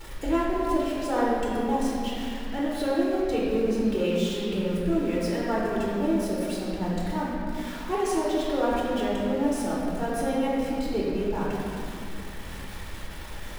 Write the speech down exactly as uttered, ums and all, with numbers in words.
It happened that he was I took a message, and observing that Digby was engaged in a game of billiards and likely to remain so for some time to come, I decided to go after the gentleman myself without saying anything to Digby about it.